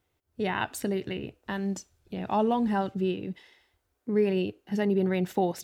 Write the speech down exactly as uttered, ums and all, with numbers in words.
Yeah, absolutely. And, you know, our long held view really has only been reinforced